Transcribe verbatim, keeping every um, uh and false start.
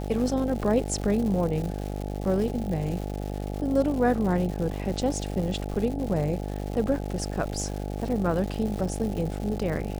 It was on a bright spring morning, early in May, when Little Red Riding Hood had just finished putting away the breakfast cups that her mother came bustling in from the dairy.